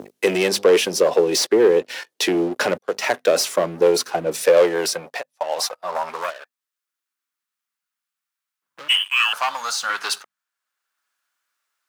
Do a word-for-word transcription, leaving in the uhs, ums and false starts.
in the inspirations of the Holy Spirit to kind of protect us from those kind of failures and pitfalls along the way. If I'm a listener at this point,